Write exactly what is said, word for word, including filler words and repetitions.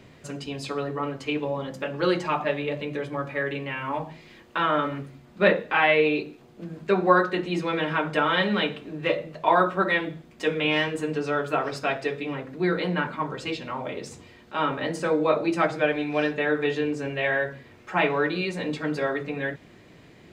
some teams to really run the table, and it's been really top heavy. I think there's more parity now. Um, but I, the work that these women have done, like that our program demands and deserves that respect of being like, we're in that conversation always. Um, and so what we talked about, I mean, one of their visions and their priorities in terms of everything they're